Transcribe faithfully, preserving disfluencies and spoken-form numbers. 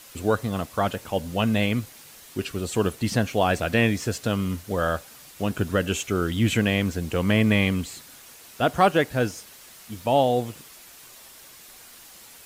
was working on a project called OneName, which was a sort of decentralized identity system where one could register usernames and domain names. That project has evolved